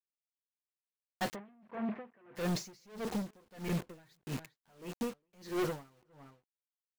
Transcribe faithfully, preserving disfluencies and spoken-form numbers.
A tenir en compte que la transició de comportament plàstic a líquid és gradual.